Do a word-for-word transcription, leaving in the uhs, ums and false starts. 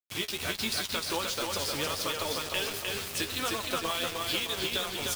Wirklich aktivste Stadt Deutschlands aus dem Jahr zweitausendelf sind immer noch dabei, jede Mittag